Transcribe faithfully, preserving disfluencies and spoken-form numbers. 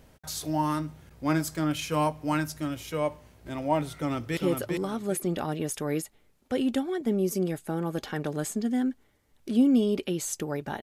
swan, when it's going to show up, when it's going to show up, and what it's going to be. Kids be. love listening to audio stories, but you don't want them using your phone all the time to listen to them. You need a Storybut.